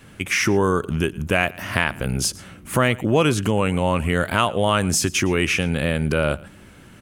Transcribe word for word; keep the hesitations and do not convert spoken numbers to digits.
make sure that that happens. Frank, what is going on here? Outline the situation and uh,